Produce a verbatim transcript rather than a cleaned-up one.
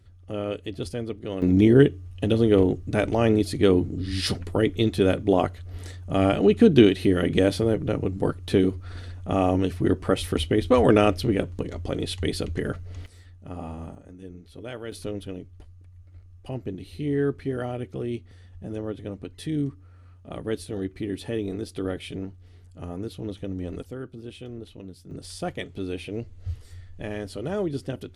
uh, it just ends up going near it and doesn't go, that line needs to go right into that block. Uh, and we could do it here, I guess, and that, that would work too um, if we were pressed for space, but we're not, so we got, we got plenty of space up here. Uh, and then, so that redstone's going to pump into here periodically, and then we're going to put two uh, redstone repeaters heading in this direction. Uh, this one is going to be in the third position. This one is in the second position. And so now we just have to